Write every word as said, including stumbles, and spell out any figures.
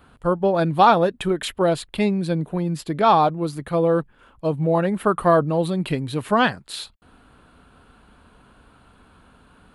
Purple and violet, to express kings and queens to God, was the color of mourning for cardinals and kings of France.